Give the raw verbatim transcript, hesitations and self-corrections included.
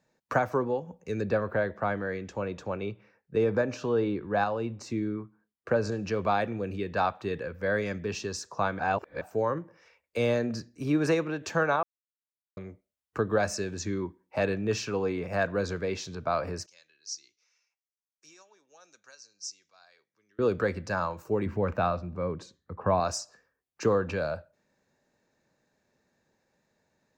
preferable in the Democratic primary in twenty twenty. They eventually rallied to President Joe Biden when he adopted a very ambitious climate reform, and he was able to turn out progressives who had initially had reservations about his candidacy. He only won the presidency by, when you really break it down, forty-four thousand votes across Georgia.